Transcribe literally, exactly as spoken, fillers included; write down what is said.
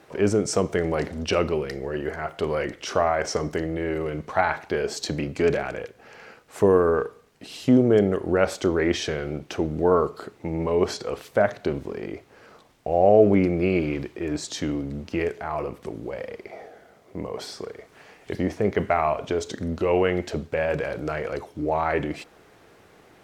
isn't something like juggling where you have to like try something new and practice to be good at it. For human restoration to work most effectively, all we need is to get out of the way, mostly. If you think about just going to bed at night, like why do